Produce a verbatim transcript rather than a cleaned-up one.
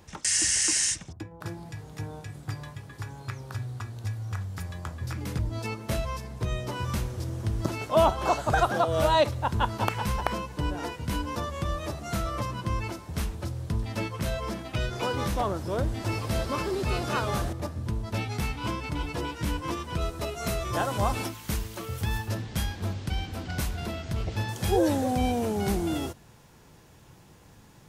Oh, right. Wat is spannend hoor. Mag je niet tegenhouden? Ja, dat mag. Oeh.